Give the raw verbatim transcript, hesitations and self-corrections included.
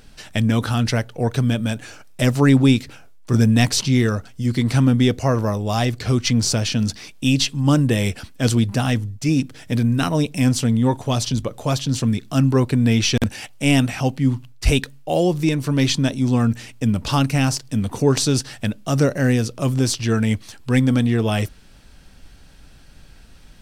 and no contract or commitment. Every week for the next year, you can come and be a part of our live coaching sessions each Monday as we dive deep into not only answering your questions, but questions from the Unbroken Nation, and help you take all of the information that you learn in the podcast, in the courses, and other areas of this journey, bring them into your life.